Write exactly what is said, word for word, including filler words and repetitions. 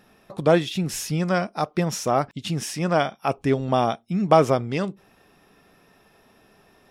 A faculdade te ensina a pensar e te ensina a ter um embasamento